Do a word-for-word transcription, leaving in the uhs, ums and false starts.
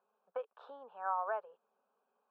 a bit keen here already.